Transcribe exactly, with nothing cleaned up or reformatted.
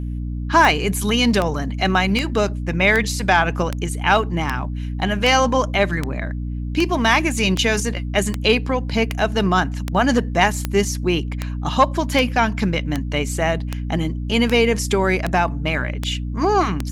Hi, it's Lian Dolan, and my new book, The Marriage Sabbatical, is out now and available everywhere. People magazine chose it as an April pick of the month, one of the best this week. A hopeful take on commitment, they said, and an innovative story about marriage. Mmm,